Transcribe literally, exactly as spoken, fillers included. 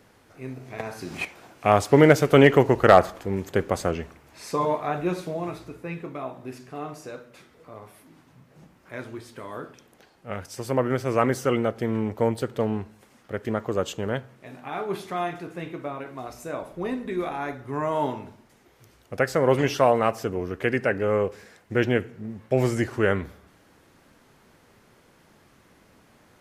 A spomína sa to niekoľkokrát v tej pasáži. So I just want us to think about this concept of, as we start. A chcel som, aby sme sa zamysleli nad tým konceptom predtým, ako začneme. And I was trying to think about it myself. When do I groan? A tak som rozmýšľal nad sebou, že kedy tak uh, bežne povzdychujem.